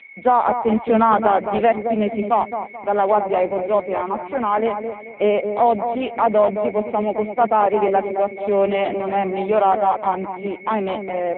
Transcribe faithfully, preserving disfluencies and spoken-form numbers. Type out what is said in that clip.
già attenzionata diversi mesi fa dalla Guardia Ecozootica Nazionale, e oggi ad oggi possiamo constatare che la situazione non è migliorata, anzi ahimè eh,